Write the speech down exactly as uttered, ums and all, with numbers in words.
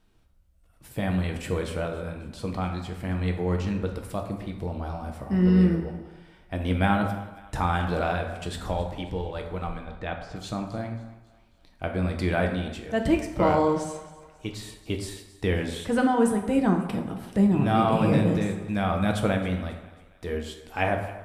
family of choice rather than sometimes it's your family of origin, but the fucking people in my life are unbelievable. Mm. And the amount of times that I've just called people, like when I'm in the depths of something, I've been like, dude, I need you. That takes balls. But it's, it's, there's... Because I'm always like, they don't give a, they don't No, and then, they, no, and that's what I mean, like, there's, I have